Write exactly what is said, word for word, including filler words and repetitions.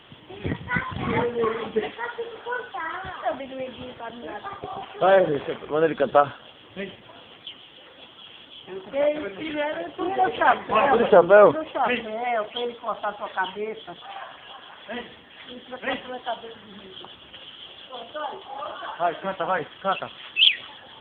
Ay, mana dikata? Eles tiveram tudo no chapéu. Tudo no chapéu? No chapéu, pra ele cortar a sua cabeça. Isso vai cortar a cabeça do menino. Vai, canta, vai, canta.